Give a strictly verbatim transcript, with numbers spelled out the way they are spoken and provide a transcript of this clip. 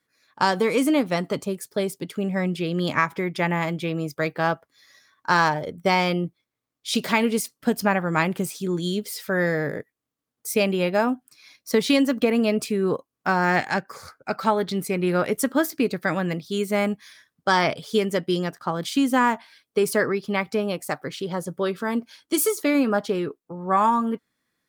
Uh, there is an event that takes place between her and Jamie after Jenna and Jamie's breakup. Uh, then she kind of just puts him out of her mind because he leaves for San Diego. So she ends up getting into uh, a, a college in San Diego. It's supposed to be a different one than he's in, but he ends up being at the college she's at. They start reconnecting, except for she has a boyfriend. This is very much a wrong